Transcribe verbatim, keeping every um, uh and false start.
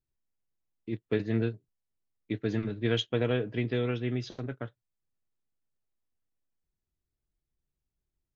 E depois ainda, e depois ainda tiveste de pagar a trinta euros da emissão da carta.